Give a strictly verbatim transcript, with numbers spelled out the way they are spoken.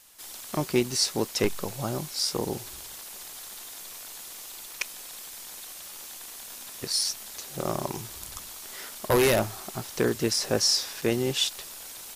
Okay, this will take a while, so just um, oh yeah, after this has finished,